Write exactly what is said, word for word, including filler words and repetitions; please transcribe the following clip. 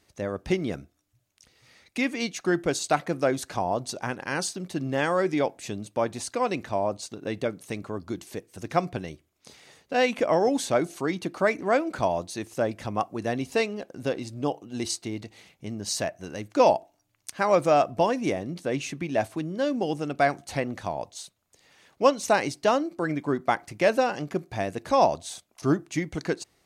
their opinion. Give each group a stack of those cards and ask them to narrow the options by discarding cards that they don't think are a good fit for the company. They are also free to create their own cards if they come up with anything that is not listed in the set that they've got. However, by the end, they should be left with no more than about ten cards. Once that is done, bring the group back together and compare the cards. Group duplicates